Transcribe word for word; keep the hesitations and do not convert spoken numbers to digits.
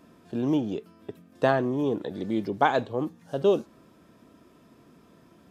في المية التانيين اللي بيجوا بعدهم هدول